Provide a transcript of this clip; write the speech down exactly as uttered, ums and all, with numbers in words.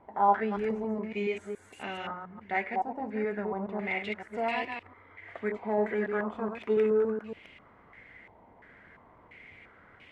I'll be using these um, die cuts with a view, the Winter Magic set, which has a bunch of blue